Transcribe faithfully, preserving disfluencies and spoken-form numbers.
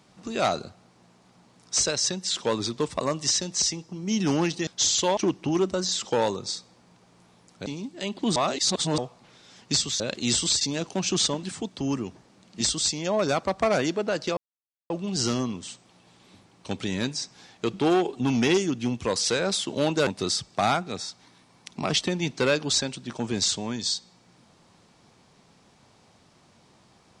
Obrigada. sessenta escolas. Eu estou falando de cento e cinco milhões de só estrutura das escolas. Sim, é inclusão. Isso, isso sim é construção de futuro. Isso sim é olhar para a Paraíba daqui a alguns anos. Compreendes? Eu estou no meio de um processo onde as contas pagas, mas tendo entregue o centro de convenções.